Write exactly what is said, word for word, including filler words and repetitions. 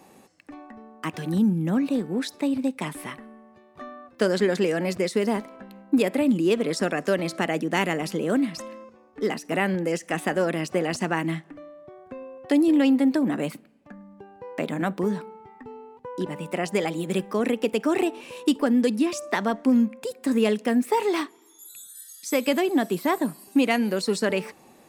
A Toñín no le gusta ir de caza. Todos los leones de su edad ya traen liebres o ratones para ayudar a las leonas, las grandes cazadoras de la sabana. Toñín lo intentó una vez, pero no pudo. Iba detrás de la liebre, corre que te corre, y cuando ya estaba a puntito de alcanzarla, se quedó hipnotizado, mirando sus orejas.